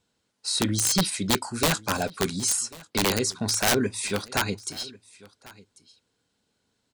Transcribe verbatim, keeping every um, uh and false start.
Celui-ci fut découvert par la police et les responsables furent arrêtés.